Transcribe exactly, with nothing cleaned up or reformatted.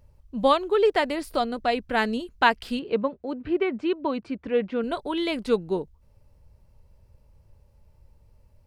বনগুলি তাদের স্তন্যপায়ী প্রাণী, পাখি এবং উদ্ভিদের জীববৈচিত্র্যের জন্য উল্লেখযোগ্য।